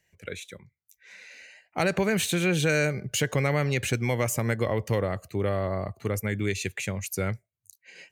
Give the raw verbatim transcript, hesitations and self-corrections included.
treścią. Ale powiem szczerze, że przekonała mnie przedmowa samego autora, która, która znajduje się w książce.